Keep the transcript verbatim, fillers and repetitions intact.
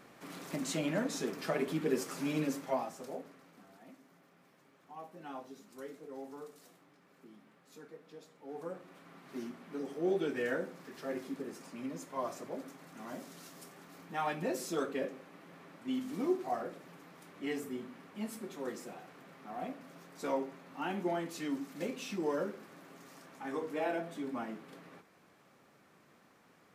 container, so try to keep it as clean as possible. All right. Often I'll just drape it over the circuit, just over the little holder there to try to keep it as clean as possible. All right. Now in this circuit, the blue part is the inspiratory side. All right. So I'm going to make sure I hook that up to my